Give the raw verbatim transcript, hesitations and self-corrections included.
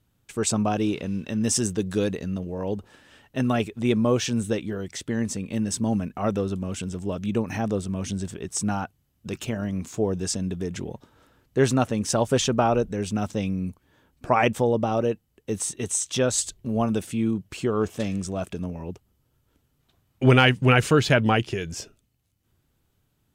for somebody, and, and this is the good in the world. And like the emotions that you're experiencing in this moment are those emotions of love. You don't have those emotions if it's not the caring for this individual. There's nothing selfish about it. There's nothing prideful about it. It's it's just one of the few pure things left in the world. When I when I first had my kids,